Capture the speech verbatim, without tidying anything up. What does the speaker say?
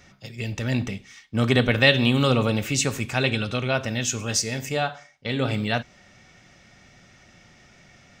Evidentemente, no quiere perder ni uno de los beneficios fiscales que le otorga tener su residencia en los Emiratos